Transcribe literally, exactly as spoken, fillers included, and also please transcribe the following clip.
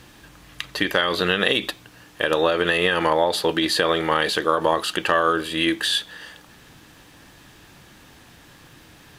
two thousand eight at eleven A M I'll also be selling my cigar box guitars, ukes,